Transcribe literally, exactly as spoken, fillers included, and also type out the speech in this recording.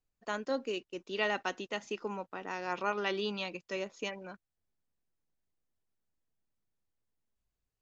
tanto que, que tira la patita así como para agarrar la línea que estoy haciendo.